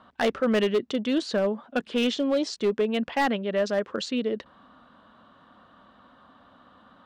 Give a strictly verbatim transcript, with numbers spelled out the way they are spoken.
I permitted it to do so, occasionally stooping and patting it as I proceeded.